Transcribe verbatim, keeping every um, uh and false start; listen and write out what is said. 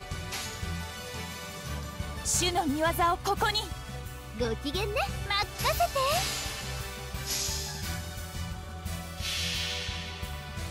主の御業をここに。ご機嫌ね。任せて。